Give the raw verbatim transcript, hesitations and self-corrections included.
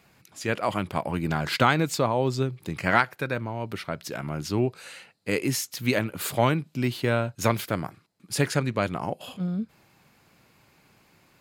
Sie hat auch ein paar Originalsteine zu Hause. Den Charakter der Mauer beschreibt sie einmal so: Er ist wie ein freundlicher, sanfter Mann. Sex haben die beiden auch. Mhm.